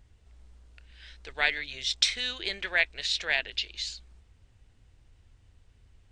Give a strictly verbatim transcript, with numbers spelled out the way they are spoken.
The writer used two indirectness strategies.